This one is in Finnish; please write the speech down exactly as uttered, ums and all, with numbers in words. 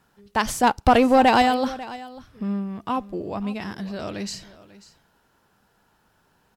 tässä parin vuoden ajalla. Mm, apua, mikähän se olisi?